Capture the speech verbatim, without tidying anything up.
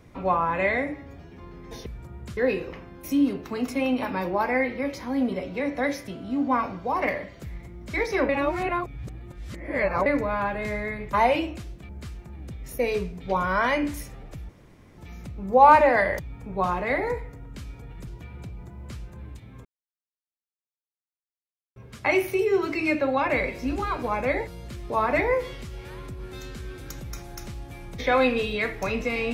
Water. I hear you. See you pointing at my water. You're telling me that you're thirsty. You want water. Here's your water. Water. I say want water. Water. I see you looking at the water. Do you want water? Water? Showing me, you're pointing.